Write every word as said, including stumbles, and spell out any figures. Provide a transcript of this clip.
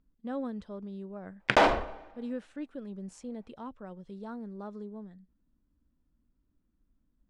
No one told me you were, but you have frequently been seen at the opera with a young and lovely woman.